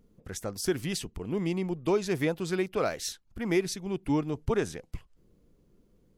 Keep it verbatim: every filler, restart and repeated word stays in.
prestado serviço por, no mínimo, dois eventos eleitorais, primeiro e segundo turno, por exemplo.